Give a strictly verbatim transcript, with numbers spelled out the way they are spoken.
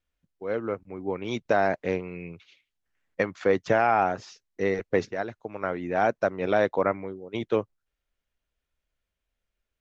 pueblo, es muy bonita en, en fechas eh, especiales como Navidad, también la decoran muy bonito.